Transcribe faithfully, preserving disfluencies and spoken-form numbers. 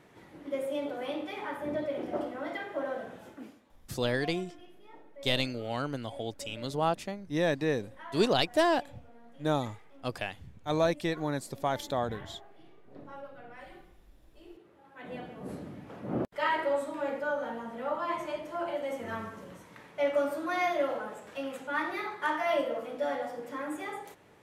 De ciento veinte a ciento treinta kilómetros por hora. Flaherty getting warm and the whole team was watching? Yeah, it did. Do we like that? No. Okay. I like it when it's the five starters. Cada consumo de todas las drogas excepto el de sedantes. El consumo de drogas en España ha caído en todas las sustancias